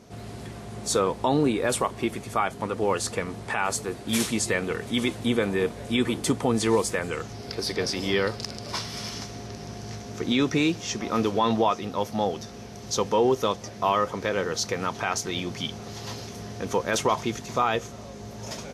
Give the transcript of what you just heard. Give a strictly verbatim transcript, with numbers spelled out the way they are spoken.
So only S R O C P fifty-five motherboards can pass the E U P standard, even, even the E U P two point oh standard. As you can see here, for E U P, should be under one watt in off mode. So both of our competitors cannot pass the E U P. And for S R O C P fifty-five,